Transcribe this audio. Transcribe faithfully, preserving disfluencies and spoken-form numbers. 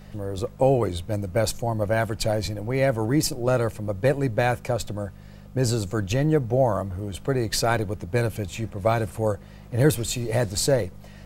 Has always been the best form of advertising, and we have a recent letter from a Bentley Bath customer, Missus Virginia Borum, who is pretty excited with the benefits you provided for her. And here's what she had to say.